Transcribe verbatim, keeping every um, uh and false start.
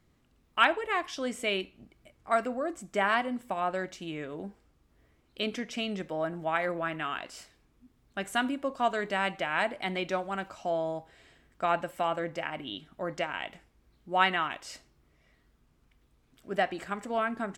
I would actually say, are the words dad and father to you interchangeable, and why or why not? Like, some people call their dad dad and they don't want to call God the Father daddy or dad. Why not? Would that be comfortable or uncomfortable?